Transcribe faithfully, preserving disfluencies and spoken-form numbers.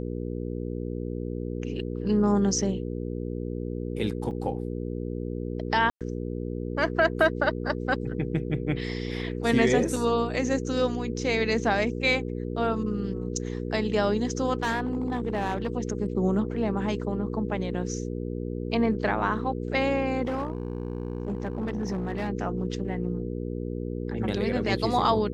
No, no sé. El coco. Ah. Bueno, ¿Sí esa ves? estuvo, esa estuvo muy chévere. ¿Sabes qué? Um, el día de hoy no estuvo tan agradable, puesto que tuve unos problemas ahí con unos compañeros en el trabajo, pero esta conversación me ha levantado mucho el ánimo. Ay, me Aparte me alegra sentía como muchísimo. aburrida.